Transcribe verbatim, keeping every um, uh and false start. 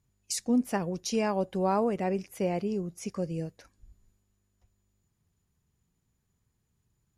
Hizkuntza gutxiagotu hau erabiltzeari utziko diot.